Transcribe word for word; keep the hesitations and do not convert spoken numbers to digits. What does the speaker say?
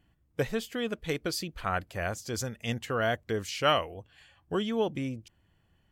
The History of the Papacy podcast is an interactive show where you will be